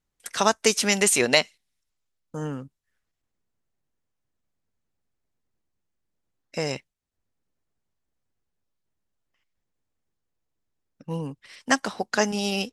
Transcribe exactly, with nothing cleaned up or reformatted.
変わった一面ですよね。うん。ええ。うん。なんか他に